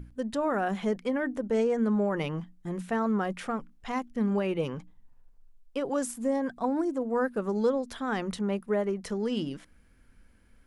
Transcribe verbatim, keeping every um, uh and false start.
The Dora had entered the bay in the morning and found my trunk packed and waiting. It was then only the work of a little time to make ready to leave.